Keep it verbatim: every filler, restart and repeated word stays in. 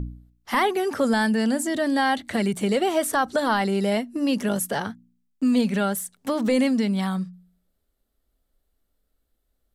Her gün kullandığınız ürünler kaliteli ve hesaplı haliyle Migros'ta. Migros, bu benim dünyam.